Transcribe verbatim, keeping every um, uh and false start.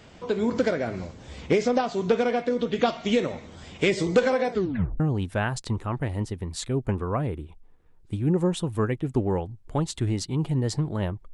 විවෘත කරගන්නවා. ඒ සඳහා සුද්ධ කරගත යුතු ටිකක් තියෙනවා. ඒ සුද්ධ කරගත Generally vast and comprehensive in scope and variety, the universal verdict of the world points to his incandescent lamp